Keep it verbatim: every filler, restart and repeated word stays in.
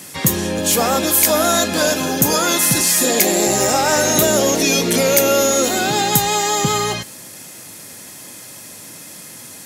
Trying to find better words to say. I love you, girl.